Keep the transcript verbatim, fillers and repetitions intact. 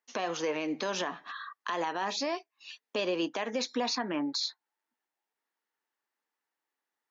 peus de ventosa a la base per evitar desplaçaments.